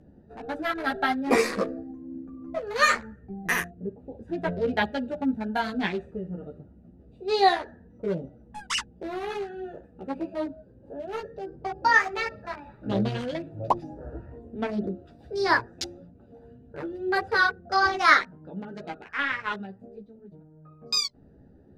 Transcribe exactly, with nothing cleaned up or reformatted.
상황 났다냐? 그리고 살짝 우리 낮잠 조금 잔 다음에 아이스크림 사러 가자. 싫어. 그래. 아빠 뽀뽀. 뽀뽀 안 할 거야. 너 엄마랑 할래? 엄마랑 해줘. 싫어. 엄마 살 거야. 엄마한테 봐봐. 아, 엄마 진짜 좀